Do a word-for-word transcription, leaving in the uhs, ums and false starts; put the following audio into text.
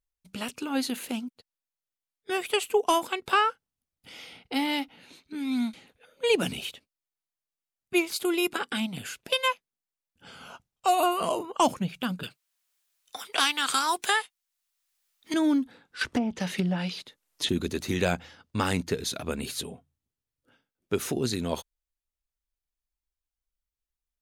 Blattläuse fängt. Möchtest du auch ein paar? Äh, mh, lieber nicht. Willst du lieber eine Spinne? Oh, auch nicht, danke. Und eine Raupe? Nun, später vielleicht, zögerte Tilda, meinte es aber nicht so. Bevor sie noch